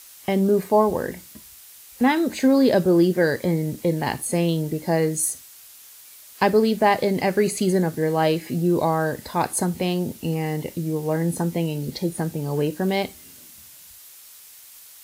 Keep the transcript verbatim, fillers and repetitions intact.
and move forward. And I'm truly a believer in, in that saying, because I believe that in every season of your life, you are taught something and you learn something and you take something away from it.